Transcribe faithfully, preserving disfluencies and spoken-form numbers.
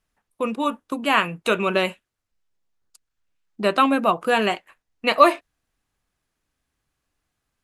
คุณพูดทุกอย่างจดหมดเลยเดี๋ยวต้องไปบอกเพื่อนแหละเนี่ยโอ๊ย